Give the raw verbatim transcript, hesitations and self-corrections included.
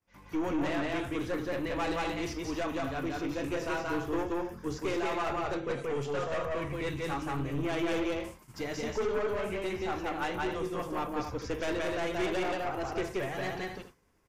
कि वो नया प्रोजेक्ट करने वाले हैं इस पूजा पंजाबी सिंगर के साथ दोस्तों। उसके अलावा अभी तक कोई पोस्टर और कोई डिटेल सामने नहीं आई है। जैसे कोई और डिटेल सामने आएगी दोस्तों हम आपको उससे पहले बताएंगे। अगर आप इसके फैन हैं तो